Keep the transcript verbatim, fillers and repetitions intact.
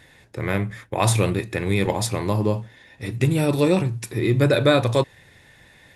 تمام، وعصر التنوير وعصر النهضة، الدنيا اتغيرت، بدأ بقى تقدم